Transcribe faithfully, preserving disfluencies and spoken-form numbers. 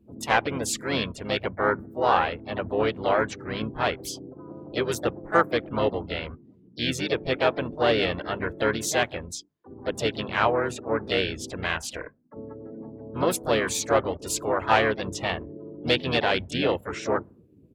tapping the screen to make a bird fly and avoid large green pipes. It was the perfect mobile game, easy to pick up and play in under thirty seconds, but taking hours or days to master. Most players struggled to score higher than ten, making it ideal for short